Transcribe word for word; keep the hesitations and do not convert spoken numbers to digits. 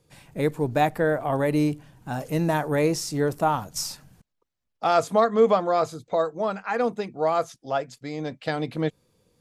April Becker already uh, in that race. Your thoughts? Uh, smart move on Ross's part. One, I don't think Ross likes being a county commissioner.